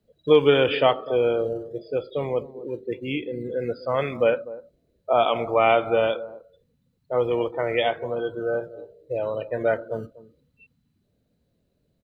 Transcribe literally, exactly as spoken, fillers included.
a little bit of a shock to the system with, with the heat and, and the sun, but uh, I'm glad that I was able to kind of get acclimated to that. Yeah, when I came back from